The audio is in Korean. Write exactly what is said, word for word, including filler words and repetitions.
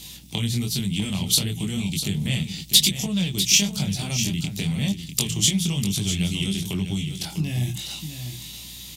버니 샌더스는 일흔아홉 살의 고령이기 때문에 특히 코로나십구에 취약한 사람들이기 때문에 더 조심스러운 요새 전략이 이어질 걸로 보입니다. 네.